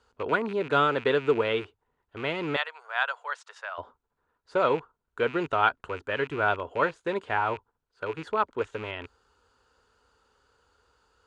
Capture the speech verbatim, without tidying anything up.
But when he had gone a bit of the way, a man met him who had a horse to sell. So Gudbrand thought 'twas better to have a horse than a cow, so he swapped with the man.